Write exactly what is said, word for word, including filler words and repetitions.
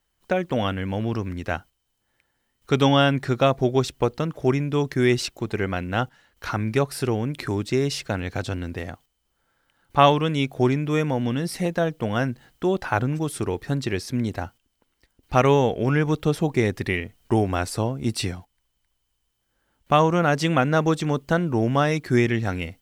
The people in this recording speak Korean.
석 달 동안을 머무릅니다. 그동안 그가 보고 싶었던 고린도 교회 식구들을 만나 감격스러운 교제의 시간을 가졌는데요. 바울은 이 고린도에 머무는 세 달 동안 또 다른 곳으로 편지를 씁니다. 바로 오늘부터 소개해드릴 로마서이지요. 바울은 아직 만나보지 못한 로마의 교회를 향해